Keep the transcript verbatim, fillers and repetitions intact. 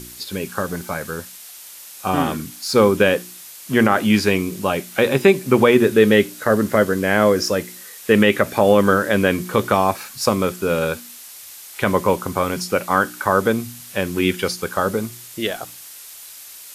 to make carbon fiber. Um, mm. So that you're not using like, I, I think the way that they make carbon fiber now is like they make a polymer and then cook off some of the chemical components that aren't carbon and leave just the carbon. Yeah.